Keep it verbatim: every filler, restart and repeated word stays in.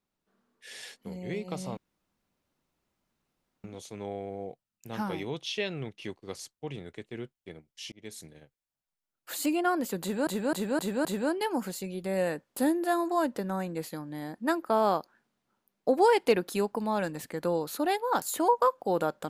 でもゆいかさへえ。んのその、なんかはい。幼稚園の記憶がすっぽり抜けてるっていうのも不思議ですね。不思議なんですよ。自分、自分、自分、自分、自分でも不思議で、全然覚えてないんですよね。なんか、覚えてる記憶もあるんですけど、それが小学校だった